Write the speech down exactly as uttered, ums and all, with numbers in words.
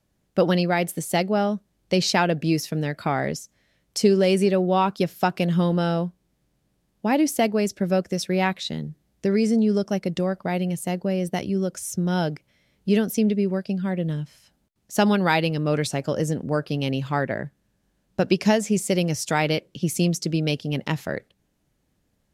But when he rides the Segwell, they shout abuse from their cars. Too lazy to walk, you fucking homo. Why do Segways provoke this reaction? The reason you look like a dork riding a Segway is that you look smug. You don't seem to be working hard enough. Someone riding a motorcycle isn't working any harder. But because he's sitting astride it, he seems to be making an effort.